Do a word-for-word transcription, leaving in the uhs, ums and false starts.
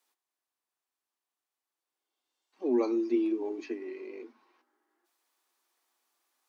好撚撩好似〜